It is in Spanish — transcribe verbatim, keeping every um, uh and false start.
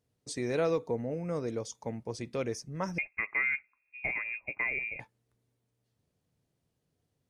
Es considerado como uno de los compositores más destacados de la ópera.